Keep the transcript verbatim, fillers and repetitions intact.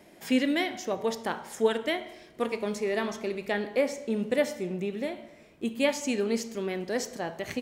firme su apuesta fuerte porque consideramos que el BICAN es imprescindible y que ha sido un instrumento estratégico